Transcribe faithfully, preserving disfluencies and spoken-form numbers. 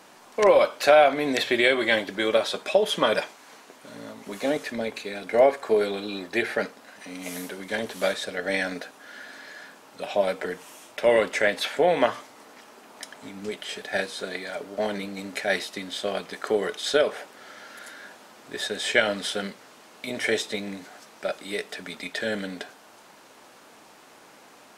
Alright, um, in this video we're going to build us a pulse motor. Um, we're going to make our drive coil a little different, and we're going to base it around the hybrid toroid transformer, in which it has a uh, winding encased inside the core itself. This has shown some interesting but yet to be determined